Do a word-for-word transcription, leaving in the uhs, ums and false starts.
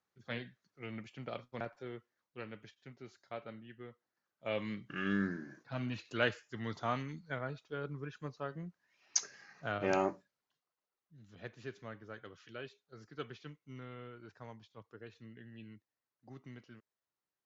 ist man, oder eine bestimmte Art von Härte oder ein bestimmtes Grad an Liebe ähm, mm. kann nicht gleich simultan erreicht werden, würde ich mal sagen. Ähm, ja. Hätte ich jetzt mal gesagt, aber vielleicht, also es gibt ja bestimmt eine, das kann man bestimmt noch berechnen, irgendwie einen guten Mittel